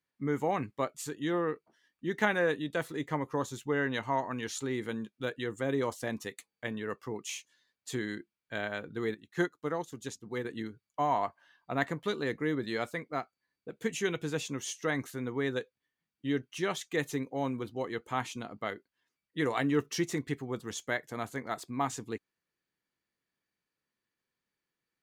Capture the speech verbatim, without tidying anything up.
move on. But you're you kind of you definitely come across as wearing your heart on your sleeve, and that you're very authentic in your approach to uh, the way that you cook, but also just the way that you are. And I completely agree with you. I think that that puts you in a position of strength in the way that you're just getting on with what you're passionate about, you know, and you're treating people with respect. And I think that's massively